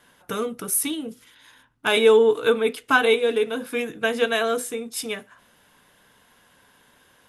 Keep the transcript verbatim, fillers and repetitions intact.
tanto assim. Aí eu, eu meio que parei, olhei na, na janela assim, tinha